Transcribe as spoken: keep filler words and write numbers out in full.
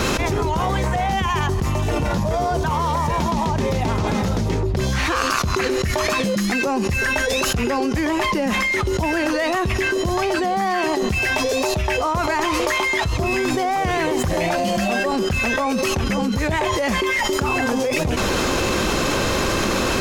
And I'm always there. Oh, Lord, yeah. I'm gonna, I'm gonna be right there. Always there, always there. All right, always there. I'm gonna, I'm gonna, I'm gonna be right there. Always there.